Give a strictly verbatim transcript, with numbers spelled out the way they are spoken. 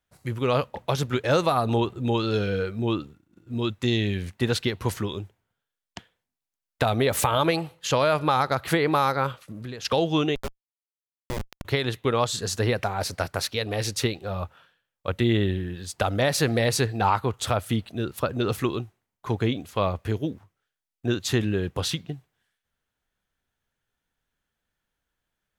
vi begynder også at blive advaret mod, mod, øh, mod, mod det, det, der sker på floden. Der er mere farming, sojamarker, kvægmarker, skovrydning. Lokale begynder også, altså der her, der, altså, der, der sker en masse ting, og, og det, der er masse, masse narkotrafik ned, fra, ned ad floden. Kokain fra Peru ned til øh, Brasilien.